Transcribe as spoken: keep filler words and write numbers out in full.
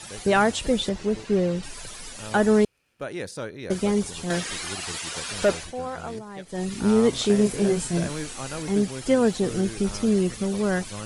The Archbishop withdrew, um, uttering but yeah, so, yeah, against her. But poor Eliza knew um, that she was innocent and, and diligently continued her work